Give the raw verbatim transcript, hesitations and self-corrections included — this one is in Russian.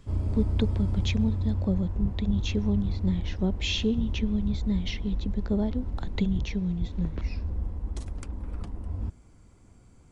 Будь тупой, почему ты такой вот, ну ты ничего не знаешь, вообще ничего не знаешь, я тебе говорю, а ты ничего не знаешь.